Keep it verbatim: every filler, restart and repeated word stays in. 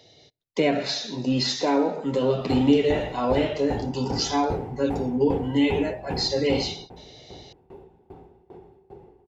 Terç discal de la primera aleta dorsal de color negre accedeix.